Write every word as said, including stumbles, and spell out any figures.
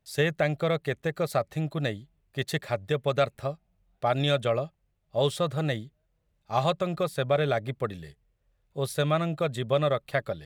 ସେ ତାଙ୍କର କେତେକ ସାଥୀଙ୍କୁ ନେଇ କିଛି ଖାଦ୍ୟପଦାର୍ଥ, ପାନୀୟ ଜଳ, ଔଷଧ ନେଇ ଆହତଙ୍କ ସେବାରେ ଲାଗିପଡ଼ିଲେ ଓ ସେମାନଙ୍କ ଜୀବନ ରକ୍ଷା କଲେ ।